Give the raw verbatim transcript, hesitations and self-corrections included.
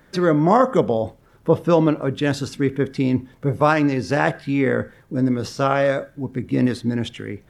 It's a remarkable fulfillment of Genesis three fifteen, providing the exact year when the Messiah would begin his ministry.